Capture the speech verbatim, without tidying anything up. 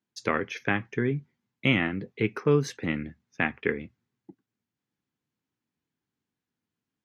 starch factory, and a clothespin factory.